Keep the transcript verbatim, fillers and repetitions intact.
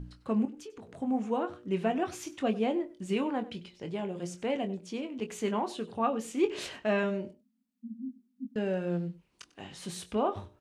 comme outil pour promouvoir les valeurs citoyennes et olympiques, c'est-à-dire le respect, l'amitié, l'excellence, je crois aussi. Euh, euh, ce sport